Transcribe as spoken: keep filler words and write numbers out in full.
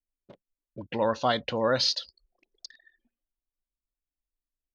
A glorified tourist.